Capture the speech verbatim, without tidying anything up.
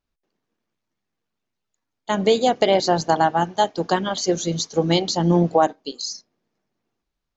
També hi ha preses de la banda tocant els seus instruments en un quart pis.